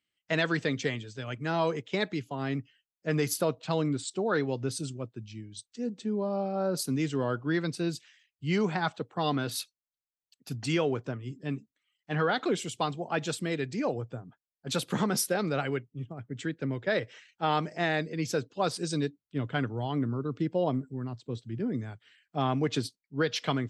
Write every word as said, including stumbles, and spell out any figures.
and everything changes. They're like, no, it can't be fine. And they start telling the story. Well, this is what the Jews did to us. And these are our grievances. You have to promise to deal with them. And, and Heraclius responds, well, I just made a deal with them. I just promised them that I would, you know, I would treat them okay. Um, and, and he says, plus, isn't it, you know, kind of wrong to murder people? I'm, we're not supposed to be doing that, um, which is rich coming